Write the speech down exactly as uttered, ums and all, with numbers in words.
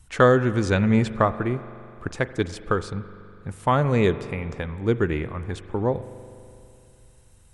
charge of his enemy's property, protected his person, and finally obtained him liberty on his parole.